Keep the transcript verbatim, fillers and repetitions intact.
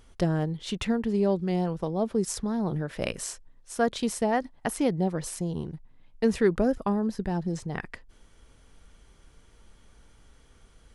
Done, she turned to the old man with a lovely smile on her face, such, he said, as he had never seen, and threw both arms about his neck.